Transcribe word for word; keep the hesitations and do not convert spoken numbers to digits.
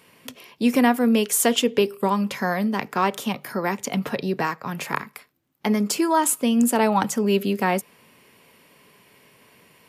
You can never make such a big wrong turn that God can't correct and put you back on track. And then two last things that I want to leave you guys.